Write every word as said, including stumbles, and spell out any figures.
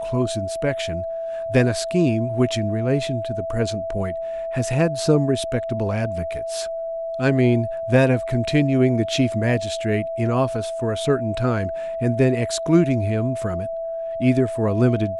close inspection than a scheme which, in relation to the present point, has had some respectable advocates. I mean, that of continuing the chief magistrate in office for a certain time and then excluding him from it, either for a limited